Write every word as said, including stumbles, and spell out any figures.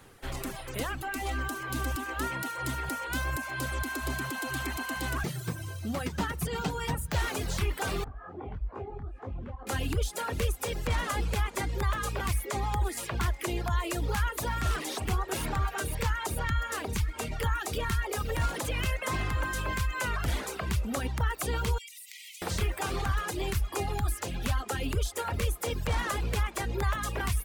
Мой поцелуй оставит шоколадный вкус. Боюсь, что без тебя опять одна проснусь. Открываю глаза, чтобы снова сказать, как я люблю тебя. Мой поцелуй шоколадный вкус. Я боюсь, что без тебя опять одна проснусь.